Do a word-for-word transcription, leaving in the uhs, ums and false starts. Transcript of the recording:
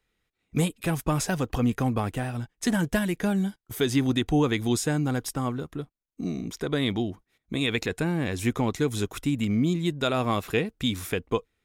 Mais quand vous pensez à votre premier compte bancaire, tu sais, dans le temps à l'école, là, vous faisiez vos dépôts avec vos scènes dans la petite enveloppe. Là. Hum, c'était bien beau. Mais avec le temps, à ce vieux compte-là vous a coûté des milliers de dollars en frais, puis vous ne faites pas